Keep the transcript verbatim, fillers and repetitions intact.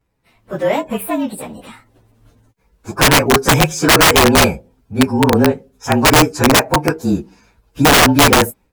보도에 백상일 기자입니다. 북한의 오차 핵실험에 대응해 미국은 오늘 장거리 전략 폭격기 비 한 비를